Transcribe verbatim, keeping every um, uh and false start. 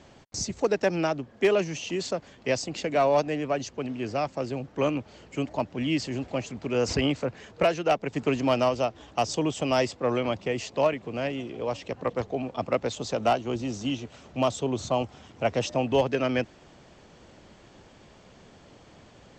Se for determinado pela Justiça, é assim que chegar a ordem, ele vai disponibilizar, fazer um plano junto com a polícia, junto com a estrutura da CEINFRA, para ajudar a Prefeitura de Manaus a, a solucionar esse problema que é histórico, né? E eu acho que a própria, a própria sociedade hoje exige uma solução para a questão do ordenamento